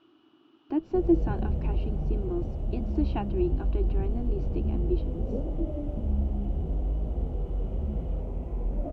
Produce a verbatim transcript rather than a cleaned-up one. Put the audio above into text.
That's not the sound of crashing cymbals, it's the shattering of the journalistic ambitions.